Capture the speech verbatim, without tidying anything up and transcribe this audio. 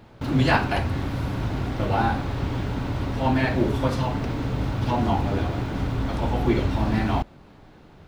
ไม่อยากแต่งแต่ว่าพ่อแม่กูเขาชอบชอบน้องเราแล้วแล้วเขาก็คุยกับพ่อแม่น้อง